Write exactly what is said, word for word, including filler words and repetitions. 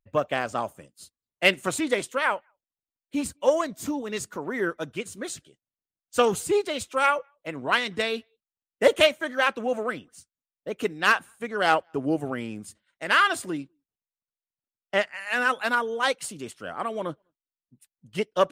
Buckeyes offense. And for C J Stroud, he's oh and two in his career against Michigan. So C J Stroud and Ryan Day, they can't figure out the Wolverines. They cannot figure out the Wolverines. And honestly, and, and I and I like C J Stroud. I don't want to get up